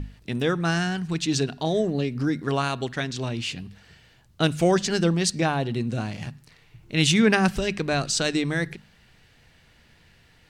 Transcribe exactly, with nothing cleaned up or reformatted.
in their mind, which is an only Greek reliable translation. Unfortunately, they're misguided in that. And as you and I think about, say, the American